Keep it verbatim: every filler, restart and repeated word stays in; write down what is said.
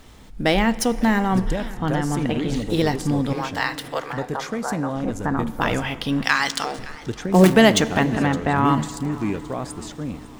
bejátszott nálam, hanem az egész életmódomat átformáltam ebben a biohacking által. Ahogy belecsöppentem ebbe a